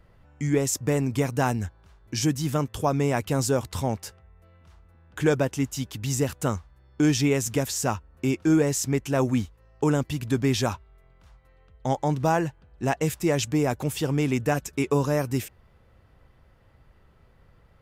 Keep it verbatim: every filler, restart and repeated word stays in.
U S Ben Guerdane, jeudi vingt-trois mai à quinze heures trente. Club athlétique Bizertin, E G S Gafsa et E S Metlaoui, Olympique de Béja. En handball, la F T H B a confirmé les dates et horaires des